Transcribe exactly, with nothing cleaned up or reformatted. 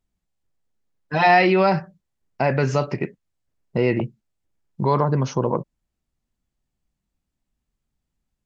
ايوه. اي بالظبط كده. هي دي. جوه الروح دي مشهوره برضه.